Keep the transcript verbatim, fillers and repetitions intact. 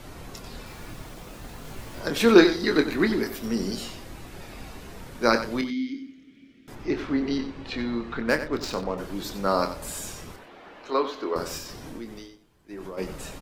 I'm sure you'll agree with me that we, if we need to connect with someone who's not close to us, we need the right